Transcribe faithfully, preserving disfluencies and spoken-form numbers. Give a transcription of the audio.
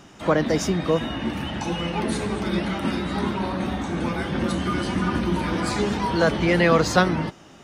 cuarenta y cinco. La tiene Orsán.